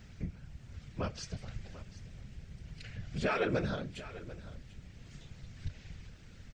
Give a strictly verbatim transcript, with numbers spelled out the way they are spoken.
ما بتستفاد. جعل المنهاج